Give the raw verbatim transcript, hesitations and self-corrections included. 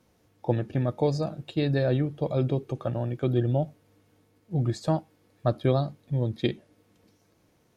Come prima cosa chiede aiuto al dotto canonico del Mans, Augustin Mathurin Gontier.